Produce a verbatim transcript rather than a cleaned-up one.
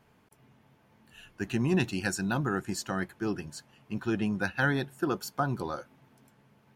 The community has a number of historic buildings, including the Harriet Phillips Bungalow.